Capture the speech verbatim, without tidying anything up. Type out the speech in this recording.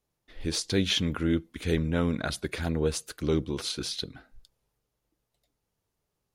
His station group became known as the CanWest Global System.